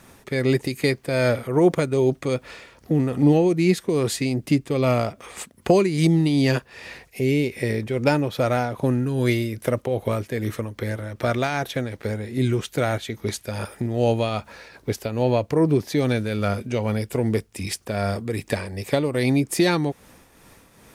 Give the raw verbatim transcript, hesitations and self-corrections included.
per l'etichetta Rope a Dope un nuovo disco, si intitola Polyhymnia, e eh, Giordano sarà con noi tra poco al telefono per parlarcene, per illustrarci questa nuova, questa nuova produzione della giovane trombettista britannica. Allora iniziamo